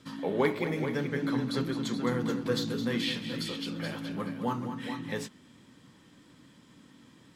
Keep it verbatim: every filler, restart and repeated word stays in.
Awakening then becomes of it to where the destination of such a path, when one has